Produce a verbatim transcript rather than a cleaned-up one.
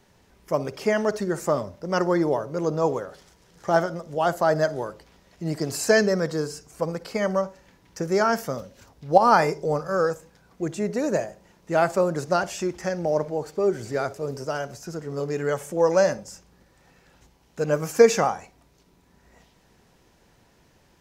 from the camera to your phone, no matter where you are, middle of nowhere, private Wi-Fi network, and you can send images from the camera to the iPhone. Why on earth would you do that? The iPhone does not shoot ten multiple exposures. The iPhone does not have a six hundred millimeter f four lens. Doesn't have a fisheye.